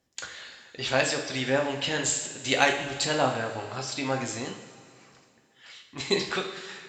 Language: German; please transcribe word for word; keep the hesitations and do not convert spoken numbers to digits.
Ich weiß nicht, ob du die Werbung kennst, die alten Nutella-Werbung. Hast du die mal gesehen? Guck,